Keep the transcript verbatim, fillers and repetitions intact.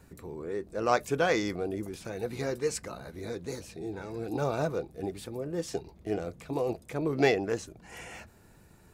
People, it, like today even, he was saying, have you heard this guy? Have you heard this? You know, no, I haven't. And he was saying, well, listen, you know, come on, come with me and listen.